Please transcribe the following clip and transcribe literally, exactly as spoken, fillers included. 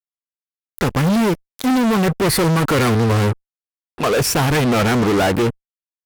तपाईले किन मलाई पसलमा कराउनु भयो? मलाई साह्रै नराम्रो लाग्यो।